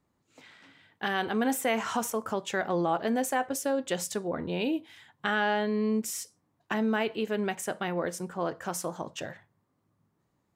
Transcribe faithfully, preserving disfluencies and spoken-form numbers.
And I'm going to say hustle culture a lot in this episode, just to warn you. And I might even mix up my words and call it cussle culture.